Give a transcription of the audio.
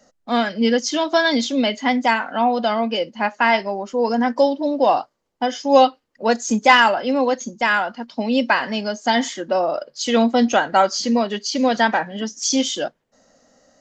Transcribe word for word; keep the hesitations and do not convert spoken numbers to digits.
嗯，你的期中分呢你是不是没参加？然后我等会儿给他发一个，我说我跟他沟通过，他说我请假了，因为我请假了，他同意把那个三十的期中分转到期末，就期末占百分之七十。